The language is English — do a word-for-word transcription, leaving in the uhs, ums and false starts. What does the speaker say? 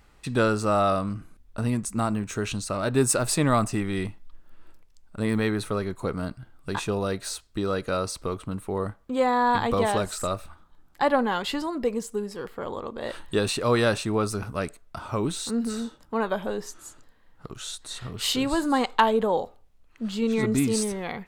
She does. Um, I think it's not nutrition stuff. I did. I've seen her on T V. I think maybe it's for like equipment. Like she'll like be like a spokesman for. Yeah, like, I Bowflex guess. stuff. I don't know. She was on The Biggest Loser for a little bit. Yeah. She. Oh yeah. She was like a host. Mm-hmm. One of the hosts. Hosts. Hosts. She was my idol. Junior and senior year.